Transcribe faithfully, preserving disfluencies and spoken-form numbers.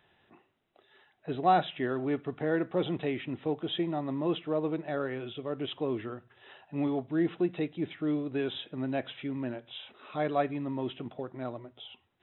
As last year, we have prepared a presentation focusing on the most relevant areas of our disclosure, and we will briefly take you through this in the next few minutes, highlighting the most important elements.